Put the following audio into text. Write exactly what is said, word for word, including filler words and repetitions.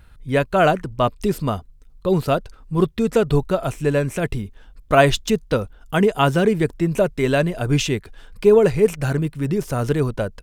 या काळात बाप्तिस्मा कंसात मृत्यूचा धोका असलेल्यांसाठी प्रायश्चित्त आणि आजारी व्यक्तींचा तेलाने अभिषेक केवळ हेच धार्मिक विधी साजरे होतात.